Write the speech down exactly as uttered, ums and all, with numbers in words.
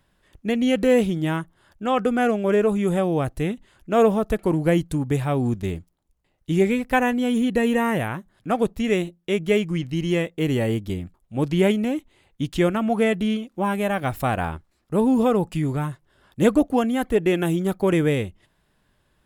Nĩ niĩ ndĩ hinya, no ndũme rũng'ũrĩ rũhiũhe ũũ atĩ no rũhote kũruga itumbĩ hau thĩ. Igĩgĩkarania ihinda iraya, no gũtirĩ ĩngĩaiguithirie ĩrĩa ĩngĩ. Mũthia-inĩ, ikĩona mũgendi wageraga bara. Rũhuho rũkiuga, nĩ ngũkuonia atĩ ndĩ na hinya kũrĩ we.